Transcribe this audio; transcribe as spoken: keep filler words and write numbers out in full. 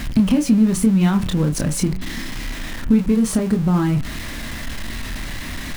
In case you never see me afterwards, I said, we'd better say goodbye.